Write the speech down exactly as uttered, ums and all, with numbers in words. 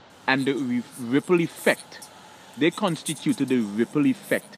and the ripple effect. They constituted the ripple effect